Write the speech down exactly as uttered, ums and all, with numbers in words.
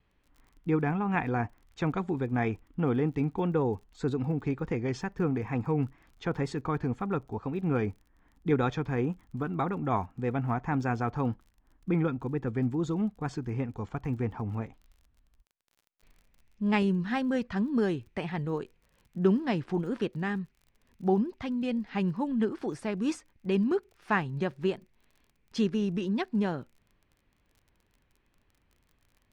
Điều đáng lo ngại là trong các vụ việc này nổi lên tính côn đồ, sử dụng hung khí có thể gây sát thương để hành hung, cho thấy sự coi thường pháp luật của không ít người. Điều đó cho thấy vẫn báo động đỏ về văn hóa tham gia giao thông. Bình luận của biên tập viên Vũ Dũng qua sự thể hiện của phát thanh viên Hồng Huệ. Ngày hai mươi tháng mười tại Hà Nội, đúng ngày Phụ nữ Việt Nam, bốn thanh niên hành hung nữ phụ xe buýt đến mức phải nhập viện chỉ vì bị nhắc nhở